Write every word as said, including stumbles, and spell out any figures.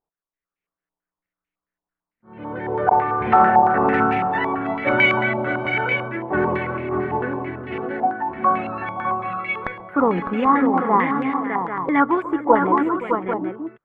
Freudiana, la voz psicoanalítica.